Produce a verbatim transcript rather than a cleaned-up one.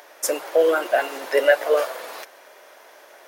in Poland and the Netherlands.